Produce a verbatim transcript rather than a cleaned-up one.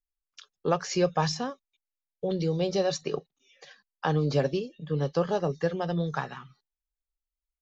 L'acció passa un diumenge d'estiu, en un jardí d'una torre del terme de Montcada.